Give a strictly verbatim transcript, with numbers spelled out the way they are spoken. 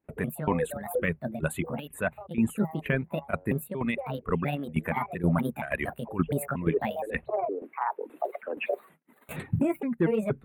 attenzione sul rispetto della sicurezza, insufficiente attenzione ai problemi di carattere umanitario che colpiscono il Paese. Do you think there is a